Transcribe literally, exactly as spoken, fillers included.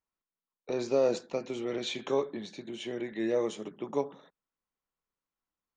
Ez da estatus bereziko instituziorik gehiago sortuko?